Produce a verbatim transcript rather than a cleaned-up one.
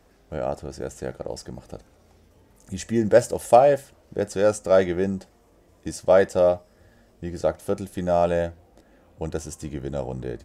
weil Arthur das erste ja gerade ausgemacht hat. Die spielen Best of Five. Wer zuerst drei gewinnt, ist weiter. Wie gesagt, Viertelfinale. Und das ist die Gewinnerrunde.